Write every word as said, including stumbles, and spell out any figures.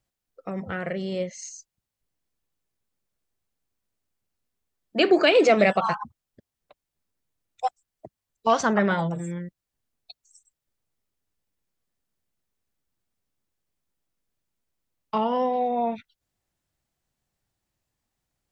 Om Aris. Dia bukanya jam berapa, Kak? Oh, sampai malam. Oh,